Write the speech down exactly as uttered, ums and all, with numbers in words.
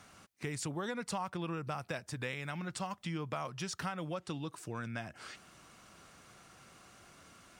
Okay, so we're going to talk a little bit about that today, and I'm going to talk to you about just kind of what to look for in that.